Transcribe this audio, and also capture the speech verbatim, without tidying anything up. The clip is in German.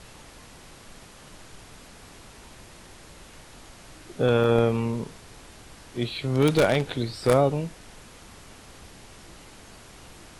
Ähm, ich würde eigentlich sagen,